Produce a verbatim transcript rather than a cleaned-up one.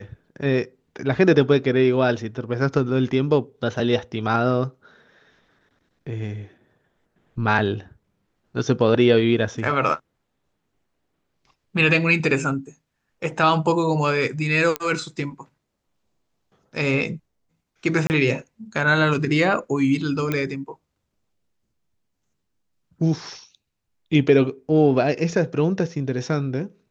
Eh, la gente te puede querer igual, si te tropezás todo el tiempo, vas a salir lastimado, eh, mal. No se podría vivir así. Es verdad. Mira, tengo una interesante. Estaba un poco como de dinero versus tiempo. Eh, ¿Qué preferirías? ¿Ganar la lotería o vivir el doble de tiempo? Uf. Y pero, uh, va- esa pregunta es interesante.